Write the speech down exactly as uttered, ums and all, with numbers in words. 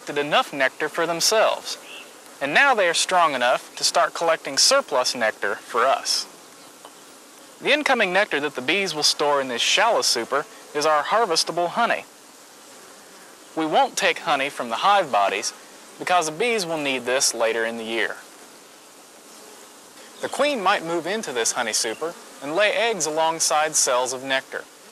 enough nectar for themselves, and now they are strong enough to start collecting surplus nectar for us. The incoming nectar that the bees will store in this shallow super is our harvestable honey. We won't take honey from the hive bodies because the bees will need this later in the year. The queen might move into this honey super and lay eggs alongside cells of nectar.